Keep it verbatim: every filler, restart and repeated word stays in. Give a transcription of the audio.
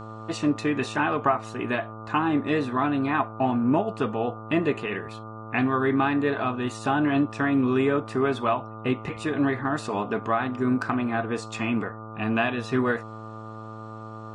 In addition to the Shiloh prophecy that time is running out on multiple indicators. And we're reminded of the sun entering Leo too as well, a picture and rehearsal of the bridegroom coming out of his chamber. And that is who we're